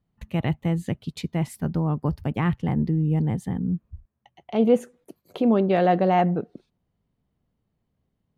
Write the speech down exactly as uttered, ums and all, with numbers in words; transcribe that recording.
keretezze kicsit ezt a dolgot, vagy átlendüljön ezen? Egyrészt kimondja legalább